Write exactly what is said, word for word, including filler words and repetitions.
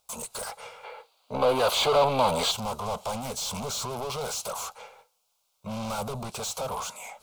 Но я все равно не смогла понять смысл его жестов. Надо быть осторожнее.